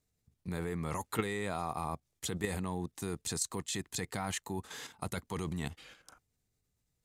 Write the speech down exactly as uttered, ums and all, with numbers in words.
nevím, rokli a, a přeběhnout, přeskočit překážku a tak podobně.